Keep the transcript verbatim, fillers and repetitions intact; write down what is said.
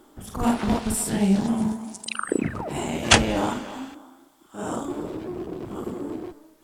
Ska jag bara säga något? Hej.